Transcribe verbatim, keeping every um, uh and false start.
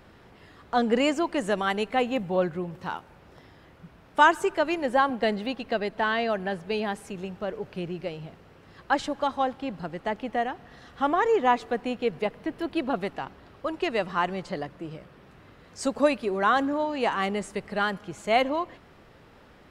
अंग्रेज़ों के ज़माने का ये बॉल रूम था। फारसी कवि निज़ाम गंजवी की कविताएं और नज़में यहाँ सीलिंग पर उकेरी गई हैं। अशोका हॉल की भव्यता की तरह हमारी राष्ट्रपति के व्यक्तित्व की भव्यता उनके व्यवहार में झलकती है। सुखोई की उड़ान हो या आई एन एस विक्रांत की सैर हो